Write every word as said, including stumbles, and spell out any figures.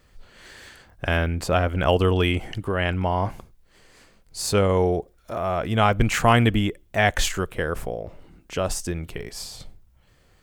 and I have an elderly grandma. So, uh, you know, I've been trying to be extra careful just in case.